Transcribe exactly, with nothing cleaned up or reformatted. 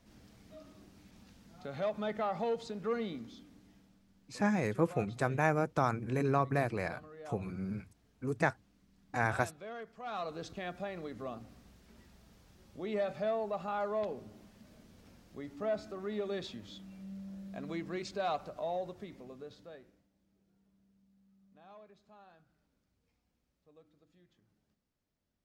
to help make our hopes and dreams ใช่เพราะผมจำได้ว่าตอนเล่นรอบแรกเลยอ่ะผมรู้จักอ่าครับ I'm very proud of this campaign we've run. We have held the high road. We've pressed the real issues, and we've reached out to all the people of this state. Now it is time to look to the future.